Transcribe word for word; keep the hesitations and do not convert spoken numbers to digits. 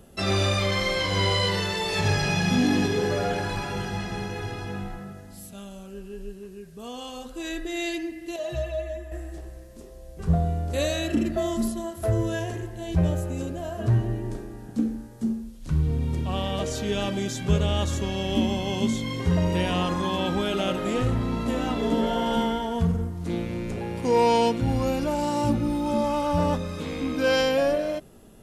Hermosa, fuerte y pasional, hacia mis brazos te arrojo el ardiente amor, como el agua de